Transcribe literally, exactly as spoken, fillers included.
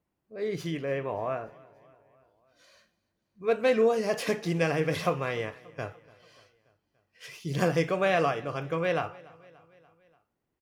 ไม่มีเลยหมออะ มันไม่รู้ว่า จะ จะกินอะไรไปทำไมอะ แบบ กินอะไรก็ไม่อร่อย นอนก็ไม่หลับ